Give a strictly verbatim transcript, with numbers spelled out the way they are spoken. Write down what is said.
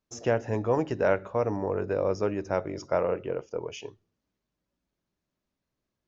کرد هنگامی که در کار مورد آزار یا تبعیض قرار گرفته باشیم.